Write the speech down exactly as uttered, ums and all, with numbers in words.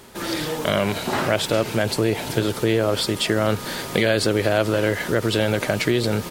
Um, rest up mentally, physically, obviously cheer on the guys that we have that are representing their countries, and